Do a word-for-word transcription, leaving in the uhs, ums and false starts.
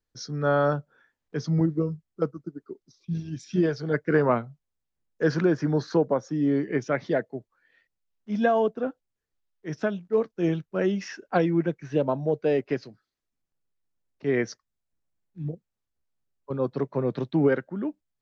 Es una, es un muy buen plato típico. Sí, sí, es una crema. Eso le decimos sopa, sí, es ajiaco. Y la otra es al norte del país, hay una que se llama mote de queso, que es mo- con otro, con otro tubérculo.